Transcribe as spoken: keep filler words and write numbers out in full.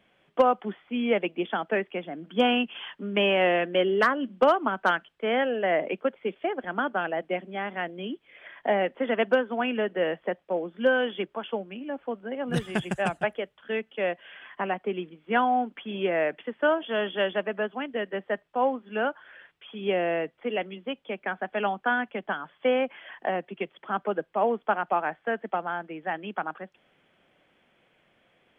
pop aussi, avec des chanteuses que j'aime bien. Mais, euh, mais l'album en tant que tel, euh, écoute, c'est fait vraiment dans la dernière année. Euh, tu sais, j'avais besoin là, de cette pause-là. J'ai pas chômé, là, faut dire. Là. J'ai, j'ai fait un paquet de trucs euh, à la télévision. Puis, euh, puis c'est ça, je, je, j'avais besoin de, de cette pause-là. Puis, euh, tu sais, la musique, quand ça fait longtemps que tu en fais, euh, puis que tu prends pas de pause par rapport à ça, tu sais, pendant des années, pendant presque